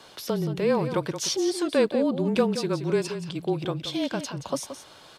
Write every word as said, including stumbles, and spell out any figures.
없었는데요. 이렇게 침수되고 농경지가 물에 잠기고 이런 피해가 참 컸었어요.